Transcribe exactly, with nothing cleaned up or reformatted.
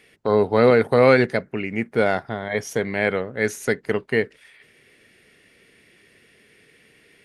O el juego, el juego del Capulinita, ajá, ese mero, ese creo que